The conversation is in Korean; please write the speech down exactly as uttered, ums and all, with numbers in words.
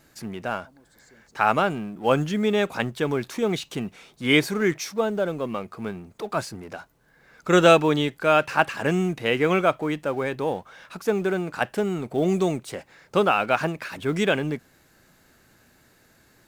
있습니다. 다만 원주민의 관점을 투영시킨 예술을 추구한다는 것만큼은 똑같습니다. 그러다 보니까 다 다른 배경을 갖고 있다고 해도 학생들은 같은 공동체, 더 나아가 한 가족이라는 느낌